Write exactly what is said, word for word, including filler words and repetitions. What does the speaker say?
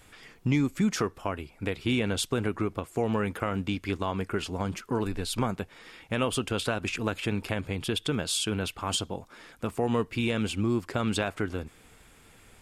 New Future Party that he and a splinter group of former and current D P lawmakers launched early this month, and also to establish election campaign system as soon as possible. The former P M's move comes after the